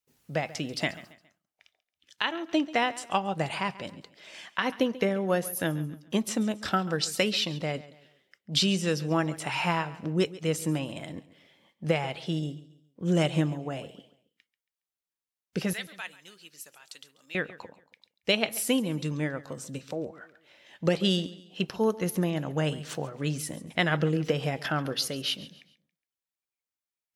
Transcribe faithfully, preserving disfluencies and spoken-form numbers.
back to your town. I don't think that's all that happened. I think there was some intimate conversation that Jesus wanted to have with this man that he led him away. Because everybody knew he was about to do a miracle. They had seen him do miracles before. But he, he pulled this man away for a reason. And I believe they had conversation.